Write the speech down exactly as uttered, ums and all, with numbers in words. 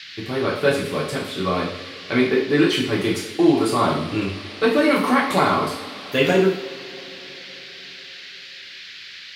They play like thirtieth of July, tenth of July. I mean, they, they literally play gigs all the time. Mm. They play with Crack Cloud. They play with...